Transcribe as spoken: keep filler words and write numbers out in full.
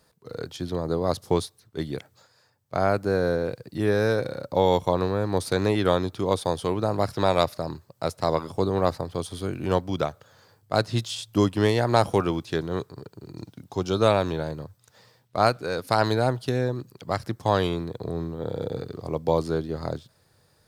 چیز اومده و از پست بگیرم. بعد یه آقا خانم مسن ایرانی تو آسانسور بودن وقتی من رفتم از طبقه خودمون رفتم تو آسانسور، اینا بودن. بعد هیچ دگمه‌ای هم نخورده بود که نم... کجا دارن میرن اینا. بعد فهمیدم که وقتی پایین اون حالا بازر یا هر